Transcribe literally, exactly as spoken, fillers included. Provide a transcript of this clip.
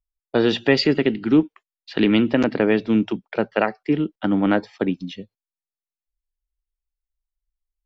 Les espècies d'aquest grup s'alimenten a través d'un tub retràctil anomenat faringe.